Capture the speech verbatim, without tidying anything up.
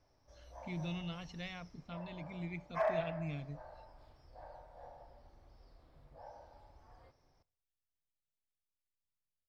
कि दोनों नाच रहे हैं आपके सामने, लेकिन लिरिक्स आपको याद नहीं आ रहे।